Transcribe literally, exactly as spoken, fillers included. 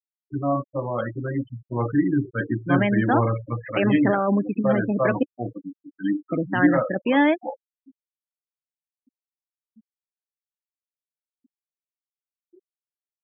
financiero-económico momento hemos salvado muchísimas veces propiedades, pero estaban las propiedades.